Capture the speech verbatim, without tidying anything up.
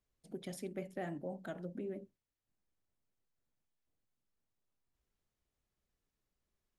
Escucha Silvestre Dangond, Carlos Vive.